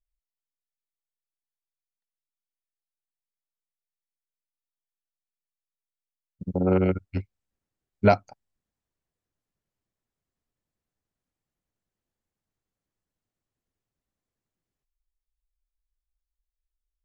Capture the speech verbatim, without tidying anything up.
أه لا.